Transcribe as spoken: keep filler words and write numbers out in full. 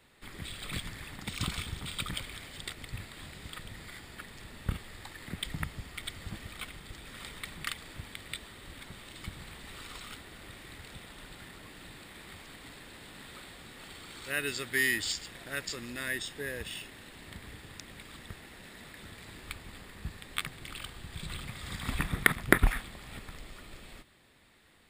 That is a beast. That's a nice fish.